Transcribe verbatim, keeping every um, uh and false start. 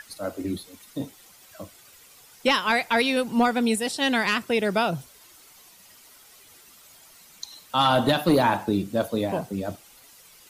start producing. You know? Yeah. Are, are you more of a musician or athlete or both? Uh, definitely athlete. Definitely cool. athlete. I